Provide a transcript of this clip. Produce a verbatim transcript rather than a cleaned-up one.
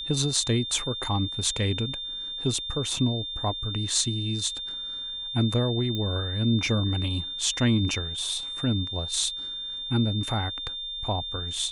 His estates were confiscated, his personal property seized, and there we were in Germany, strangers, friendless, and in fact paupers.